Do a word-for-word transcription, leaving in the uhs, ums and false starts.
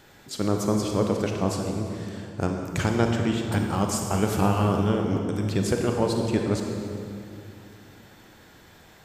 Wenn da zwanzig Leute auf der Straße liegen, ähm, kann natürlich ein Arzt alle Fahrer, ne, nimmt hier einen Zettel raus, notiert alles.